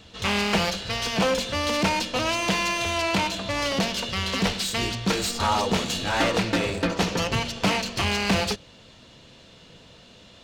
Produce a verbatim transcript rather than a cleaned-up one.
Sleepless hours, night and day.